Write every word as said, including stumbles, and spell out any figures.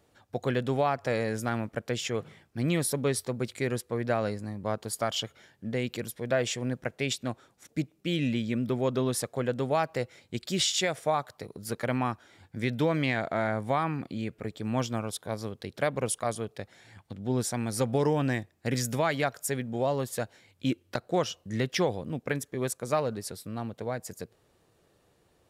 поколядувати. Знаємо про те, що мені особисто батьки розповідали, і знаю багато старших людей, які розповідають, що вони практично в підпіллі їм доводилося колядувати. Які ще факти, от, зокрема, відомі е, вам і про які можна розказувати і треба розказувати, от були саме заборони Різдва, як це відбувалося і також для чого? Ну, в принципі, ви сказали, десь основна мотивація – це